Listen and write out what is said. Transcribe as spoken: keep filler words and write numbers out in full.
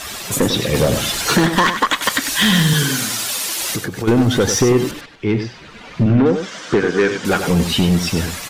Lo que podemos hacer es no perder la conciencia.